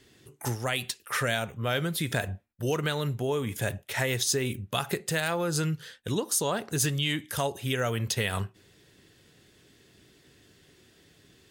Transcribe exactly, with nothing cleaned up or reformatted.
great crowd moments. We've had Watermelon Boy, we've had K F C Bucket Towers, and it looks like there's a new cult hero in town.